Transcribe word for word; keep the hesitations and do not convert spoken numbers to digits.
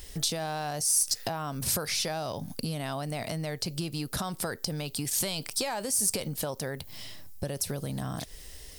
just um, for show, you know, and they're, and they're to give you comfort, to make you think, yeah, this is getting filtered, but it's really not.